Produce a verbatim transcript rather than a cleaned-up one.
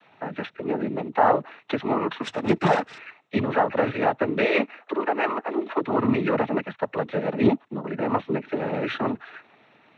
experimental, que és molt sostenible, i nosaltres ja també programem en un futur millores en aquesta platja de riu. No oblidem els Next Generation